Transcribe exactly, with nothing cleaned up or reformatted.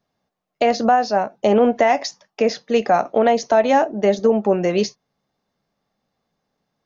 Es basa en un text que explica una història des d'un punt de vista.